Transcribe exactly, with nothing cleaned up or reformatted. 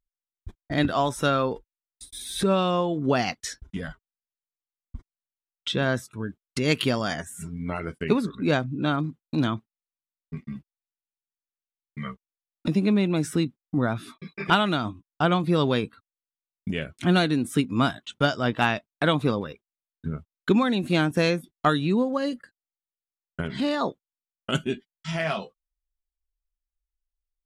and also so wet. Yeah. Just ridiculous. Not a thing. It was, yeah, no, no. Mm-mm. No. I think it made my sleep rough. I don't know. I don't feel awake. Yeah. I know I didn't sleep much, but like I, I don't feel awake. Yeah. Good morning, fiancés. Are you awake? Um, Help. Help.